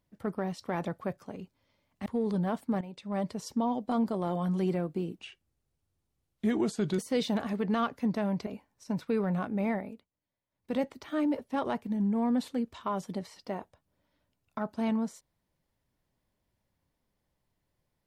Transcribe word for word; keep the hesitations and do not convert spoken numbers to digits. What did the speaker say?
progressed rather quickly and pooled enough money to rent a small bungalow on Lido Beach. It was a de- decision I would not condone today, since we were not married, but at the time it felt like an enormously positive step. Our plan was